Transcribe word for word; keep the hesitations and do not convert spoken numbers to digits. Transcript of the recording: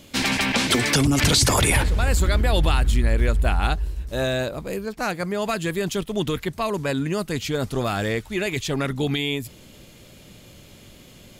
Tutta un'altra storia. Ma adesso cambiamo pagina in realtà. Eh, in realtà cambiamo pagina fino a un certo punto, perché Paolo Bello ogni volta che ci viene a trovare qui non è che c'è un argomento